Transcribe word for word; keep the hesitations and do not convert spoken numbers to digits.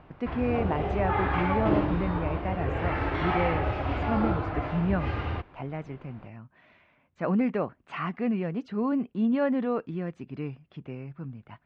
어떻게 맞이하고 돌려보느냐에 따라서 미래의 삶의 모습도 분명 달라질 텐데요. 자, 오늘도 작은 우연이 좋은 인연으로 이어지기를 기대해 봅니다.